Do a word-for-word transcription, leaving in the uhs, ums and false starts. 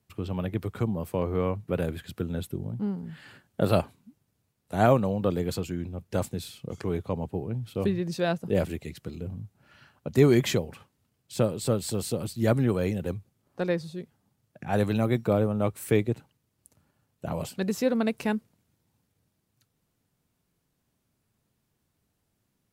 så man ikke er bekymret for at høre, hvad det er, vi skal spille næste uge. Ikke? Mm. Altså, der er jo nogen, der lægger sig syge, når Daphnis og Chloe kommer på. Ikke? Så, fordi det er de sværeste. Ja, fordi de kan ikke spille det. Og det er jo ikke sjovt. Så, så, så, så, så jeg vil jo være en af dem. Der lægger sig syg? Ja, det vil nok ikke gøre det. Det vil nok fake it. Der er også... Men det siger du, man ikke kan?